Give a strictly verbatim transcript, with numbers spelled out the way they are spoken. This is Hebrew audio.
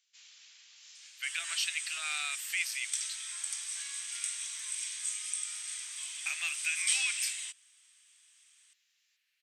וגם מה שנקרא פיזיות. המרדנות